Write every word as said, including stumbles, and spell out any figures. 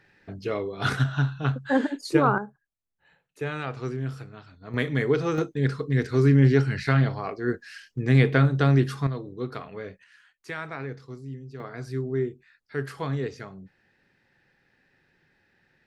你知道吧？加是吗？加拿大投资移民很难很难，美美国投资那个投那个投资移民是很商业化的，就是你能给当当地创造五个岗位。加拿大这个投资移民叫 S U V，它是创业项目。